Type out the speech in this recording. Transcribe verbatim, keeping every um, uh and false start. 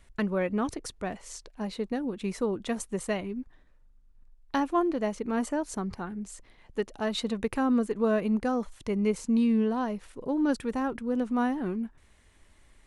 and were it not expressed, I should know what you thought just the same. I have wondered at it myself sometimes, that I should have become, as it were, engulfed in this new life, almost without will of my own.